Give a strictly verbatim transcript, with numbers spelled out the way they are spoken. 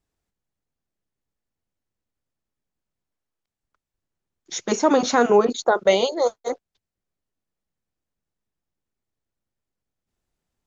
Especialmente à noite também, né?